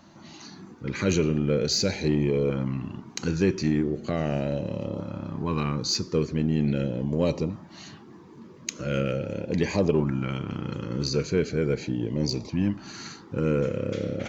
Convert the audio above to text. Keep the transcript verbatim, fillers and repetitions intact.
الحجر الصحي الذاتي وقع وضع ستة وثمانين مواطن اللي حضروا الزفاف هذا في منزل تميم.